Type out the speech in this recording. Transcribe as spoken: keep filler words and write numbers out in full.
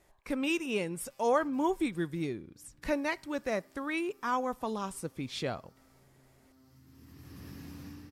comedians, or movie reviews. Connect with that three-hour philosophy show.